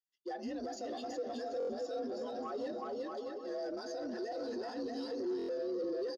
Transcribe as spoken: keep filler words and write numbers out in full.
يعني هنا مثلا مثلا مثلا مثلا معين معين مثلا هلاقي عندي